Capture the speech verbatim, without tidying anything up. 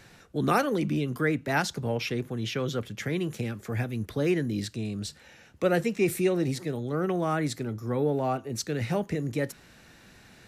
will not only be in great basketball shape when he shows up to training camp for having played in these games, but I think they feel that he's going to learn a lot, he's going to grow a lot, and it's going to help him get